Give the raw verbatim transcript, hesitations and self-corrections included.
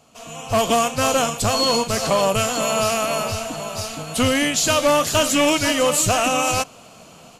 آقا نرم تمام کارم تو این شبا خزونی و سر